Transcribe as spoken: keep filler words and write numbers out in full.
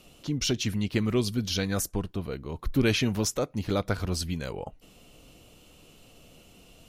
wielkim przeciwnikiem rozwydrzenia sportowego, które się w ostatnich latach rozwinęło